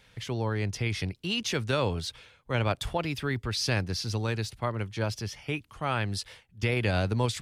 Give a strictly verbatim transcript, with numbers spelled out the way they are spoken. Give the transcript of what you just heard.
sexual orientation. Each of those were at about twenty-three percent. This is the latest Department of Justice hate crimes data. The most